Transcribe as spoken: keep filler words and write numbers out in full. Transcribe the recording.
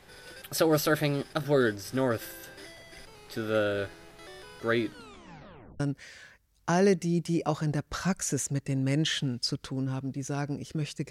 So we're surfing upwards, north, to the great... Alle die, die auch in der Praxis mit den Menschen zu tun haben, die sagen, ich möchte